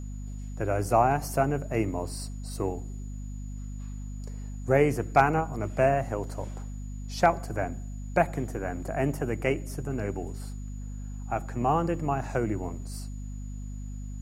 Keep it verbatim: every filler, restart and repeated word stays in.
that Isaiah son of Amos saw. Raise a banner on a bare hilltop. Shout to them, beckon to them to enter the gates of the nobles. I have commanded my holy ones.